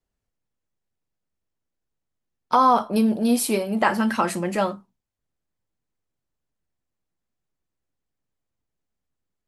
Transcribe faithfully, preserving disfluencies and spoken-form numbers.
哦，你你许你打算考什么证？